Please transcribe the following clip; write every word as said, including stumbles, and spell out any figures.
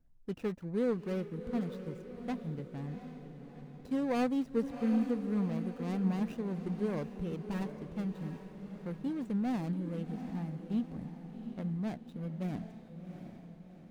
The church will gravely punish this second offense. To all these whisperings of rumor the Grand Marshal of the Guild paid past attention, for he was a man who laid his plans deeply and much in advance.